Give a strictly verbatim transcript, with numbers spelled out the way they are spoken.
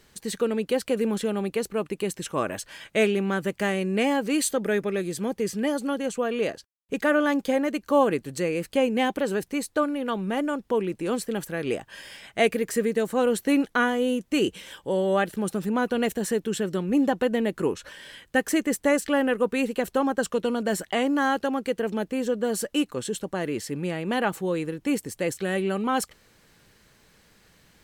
στις οικονομικές και δημοσιονομικές προοπτικές της χώρας. Έλλειμμα δεκαεννέα δισεκατομμύρια στον προϋπολογισμό της Νέας Νότιας Ουαλίας. Η Κάρολαϊν Κέννεντι, κόρη του τζέι εφ κέι, νέα πρεσβευτής των Ηνωμένων Πολιτειών στην Αυστραλία. Έκρηξη βιτεοφόρο στην Αϊτή. Ο αριθμός των θυμάτων έφτασε τους εβδομήντα πέντε νεκρούς. Ταξί της Τέσλα ενεργοποιήθηκε αυτόματα, σκοτώνοντας ένα άτομο και τραυματίζοντας είκοσι στο Παρίσι. Μία ημέρα αφού ο ιδρυτής της Τέσλα, Elon Musk,